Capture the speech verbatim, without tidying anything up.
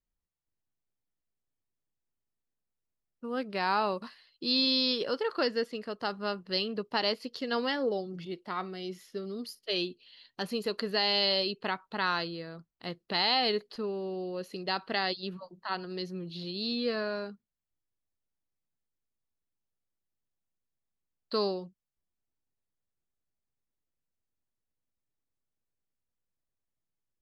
Legal. E outra coisa assim que eu tava vendo, parece que não é longe, tá? Mas eu não sei. Assim, se eu quiser ir pra praia, é perto? Assim, dá pra ir e voltar no mesmo dia? Tô.